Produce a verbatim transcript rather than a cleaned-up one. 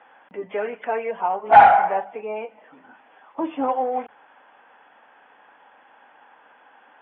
Did Jody tell you how we investigate? Oh, sure.